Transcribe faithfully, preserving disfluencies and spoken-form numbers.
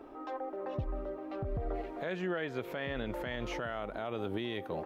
As you raise the fan and fan shroud out of the vehicle,